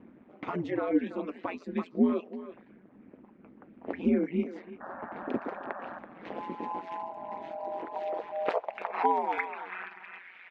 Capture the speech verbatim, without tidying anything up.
Pungent odours on the face of this world. Here it is.